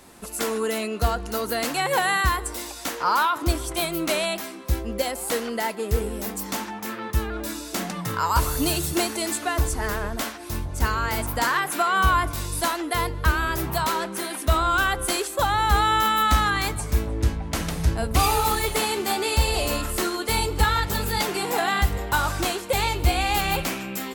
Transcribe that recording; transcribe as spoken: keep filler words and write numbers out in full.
Zu den Gottlosen gehört, auch nicht den Weg des Sünder geht. Auch nicht mit den Spöttern teilt das Wort, sondern an Gottes Wort sich freut. Wohl dem, der nicht zu den Gottlosen gehört, auch nicht den Weg